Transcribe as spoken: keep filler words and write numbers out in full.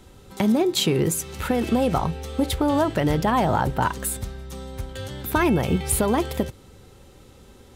and then choose Print Label, which will open a dialog box. Finally, select the